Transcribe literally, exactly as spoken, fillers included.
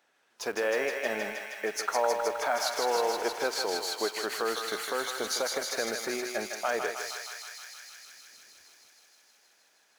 today, and it's called the Pastoral Epistles, which refers to First and Second Timothy and Titus.